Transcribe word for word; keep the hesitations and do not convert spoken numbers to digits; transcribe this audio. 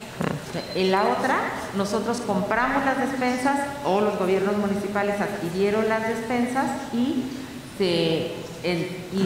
En la otra, nosotros compramos las despensas o los gobiernos municipales adquirieron las despensas y se... El, y